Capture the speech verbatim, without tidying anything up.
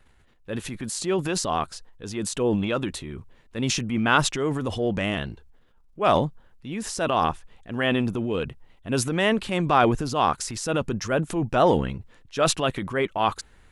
that if he could steal this ox, as he had stolen the other two, then he should be master over the whole band. Well, the youth set off, and ran into the wood, and as the man came by with his ox, he set up a dreadful bellowing, just like a great ox.